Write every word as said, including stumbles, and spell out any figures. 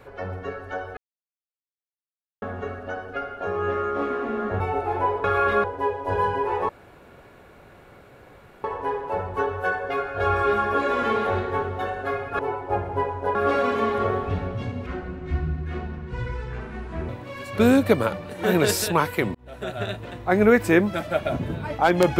Burger man. I'm going to smack him. I'm going to hit him. I'm a